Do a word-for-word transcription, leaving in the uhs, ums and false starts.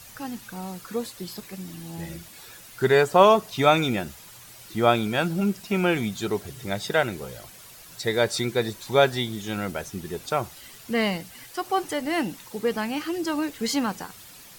그러니까 그럴 수도 있었겠네요. 네. 그래서 기왕이면 기왕이면 홈팀을 위주로 베팅하시라는 거예요. 제가 지금까지 두 가지 기준을 말씀드렸죠? 네. 첫 번째는 고배당의 함정을 조심하자.